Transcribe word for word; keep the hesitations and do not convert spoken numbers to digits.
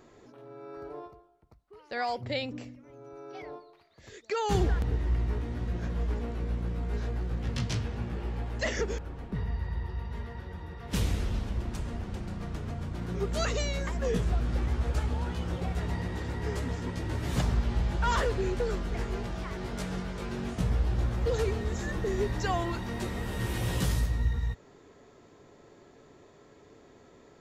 They're all pink. Go! Please! Please, don't!